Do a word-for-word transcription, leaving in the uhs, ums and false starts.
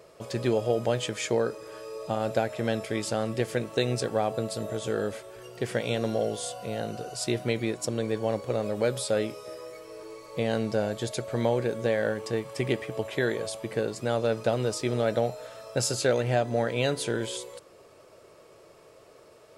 to do a whole bunch of short uh, documentaries on different things at Robinson Preserve, different animals, and see if maybe it's something they'd want to put on their website, and uh, just to promote it there to, to get people curious. Because now that I've done this, even though I don't necessarily have more answers